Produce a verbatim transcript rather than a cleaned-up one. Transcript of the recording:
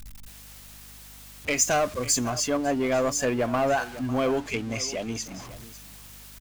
Esta aproximación ha llegado a ser llamada "nuevo keynesianismo".